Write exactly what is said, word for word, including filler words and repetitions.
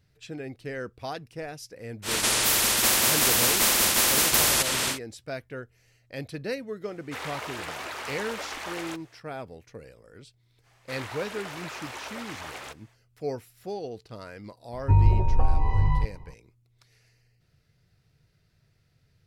And Care podcast and video. I'm Devane, certified inspector, and today we're going to be talking about Airstream travel trailers and whether you should choose one for full-time R V travel and camping.